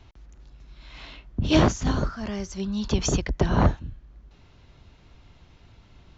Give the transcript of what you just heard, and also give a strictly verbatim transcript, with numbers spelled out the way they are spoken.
я сахара извините всегда